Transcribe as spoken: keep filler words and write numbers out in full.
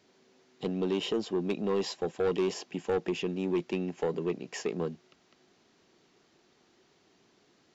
and Malaysians will make noise for four days before patiently waiting for the next statement.